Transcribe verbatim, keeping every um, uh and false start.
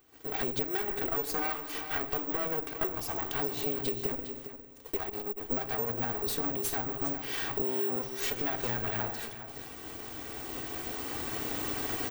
وهيجمعك الأوصاف الضبط والبصمات. هذا شيء جدا يعني ما تعودنا عليه سوني سابقا وشفناه في هذا الهاتف.